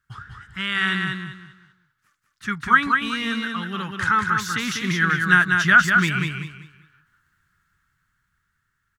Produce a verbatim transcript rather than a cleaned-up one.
And to bring in a little conversation here, it's not just me.